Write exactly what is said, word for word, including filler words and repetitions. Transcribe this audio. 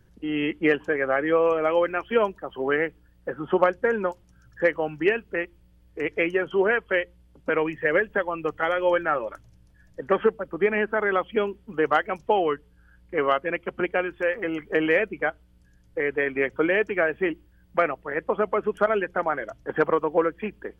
y, y el secretario de la Gobernación, que a su vez es un subalterno, se convierte eh, ella en su jefe, pero viceversa cuando está la gobernadora. Entonces, pues tú tienes esa relación de back and forward que va a tener que explicar el, el, el de ética, eh, del director de ética, decir, bueno, pues esto se puede subsanar de esta manera, ese protocolo existe.